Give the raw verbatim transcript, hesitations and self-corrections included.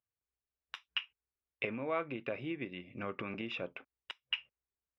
Emwe wagaitaho ibiri notunga ishatu.